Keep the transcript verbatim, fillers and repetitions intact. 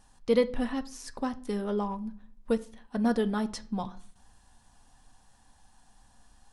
Did it perhaps squat there along with another night moth?